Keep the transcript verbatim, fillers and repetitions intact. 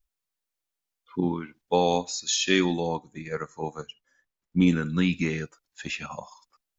Fuair bás a séú lá go bhí ar a bhógair míle naoi gcéad fiche hocht.